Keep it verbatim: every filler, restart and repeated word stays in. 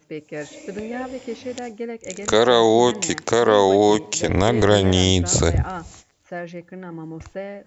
караоке караоке на границе